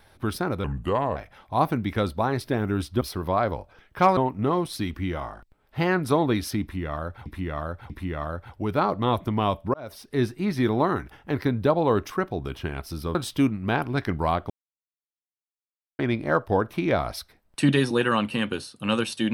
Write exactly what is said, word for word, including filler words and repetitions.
percent of them die, often because bystanders don't survival. College don't know C P R. Hands-only C P R, P R, P R, without mouth-to-mouth breaths is easy to learn and can double or triple the chances of student Matt Lickenbrock training airport kiosk. Two days later on campus, another student